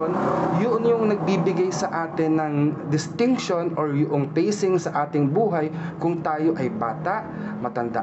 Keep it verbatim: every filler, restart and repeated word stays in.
Yun yung nagbibigay sa atin ng distinction or yung pacing sa ating buhay kung tayo ay bata, matanda